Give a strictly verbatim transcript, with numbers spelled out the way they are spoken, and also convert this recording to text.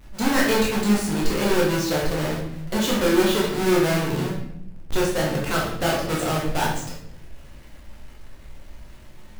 Do not introduce me to any of these gentlemen, and should they wish it, you around me." Just then the Count felt his arm fast.